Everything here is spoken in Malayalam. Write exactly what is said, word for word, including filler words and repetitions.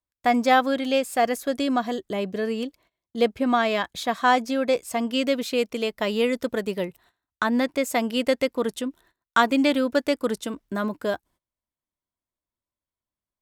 തഞ്ചാവൂരിലെ സരസ്വതി മഹൽ ലൈബ്രറിയിൽ ലഭ്യമായ ഷഹാജിയുടെ സംഗീതവിഷയത്തിലെ കൈയെഴുത്തുപ്രതികൾ അന്നത്തെ സംഗീതത്തെക്കുറിച്ചും അതിന്റെ രൂപത്തെക്കുറിച്ചും നമുക്ക്